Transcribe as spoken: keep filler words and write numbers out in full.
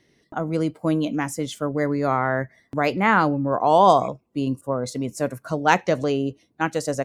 a really poignant message for where we are right now when we're all being forced. I mean, sort of collectively, not just as a